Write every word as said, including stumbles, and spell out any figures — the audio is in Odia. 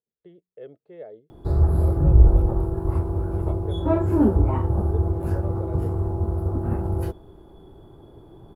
ଟିଏମ୍କେଆଇ